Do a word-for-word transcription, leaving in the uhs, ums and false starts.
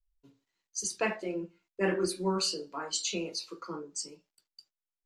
suspecting that it was worsened by his chance for clemency.